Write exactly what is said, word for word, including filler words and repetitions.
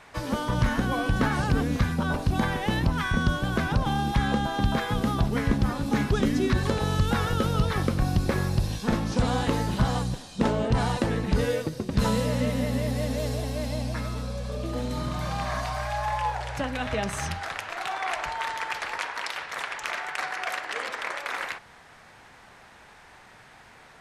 Muchas gracias.